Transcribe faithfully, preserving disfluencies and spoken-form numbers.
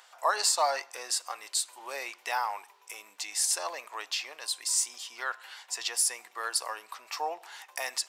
R S I is on its way down in the selling region, as we see here, suggesting bears are in control, and